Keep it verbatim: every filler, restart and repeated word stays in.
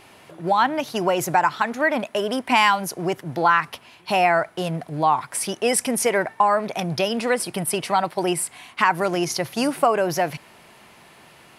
One, he weighs about one hundred eighty pounds with black hair in locks. He is considered armed and dangerous. You can see Toronto police have released a few photos of him.